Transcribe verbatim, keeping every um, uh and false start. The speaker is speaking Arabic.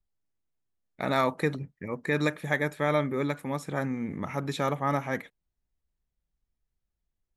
انا اؤكد لك اؤكد لك في حاجات فعلا بيقول لك في مصر عن ما حدش يعرف عنها حاجه.